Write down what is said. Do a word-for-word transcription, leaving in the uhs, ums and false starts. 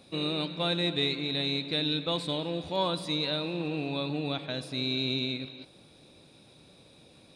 ينقلب إليك البصر خاسئا وهو حسير